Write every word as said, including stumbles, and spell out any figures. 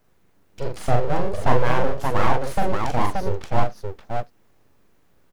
Die Zündung vernahmen zwei bis fünf Kerzen.